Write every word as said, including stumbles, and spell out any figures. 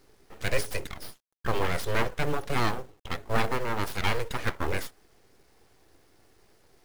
Para este caso, como la esmalta moteado recuerda a nueva cerámica japonesa.